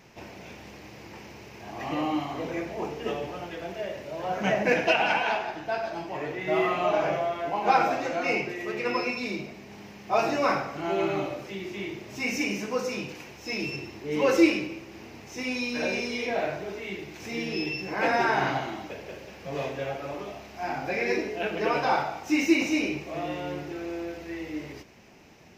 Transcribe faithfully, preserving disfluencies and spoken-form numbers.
Ah, dia pakai pun. Kalau orang dia pandai. Kita tak nampak. Jadi, bang sejuk ni, bagi nampak gigi. Awak sini man? Si, si. Si, si, sebut si. Si. Sebut si. Si. Sebut si. Si. Haa. Kalau dia mata pula. Haa, lagi lagi. Dia mata. Si, si, si. One, two, three.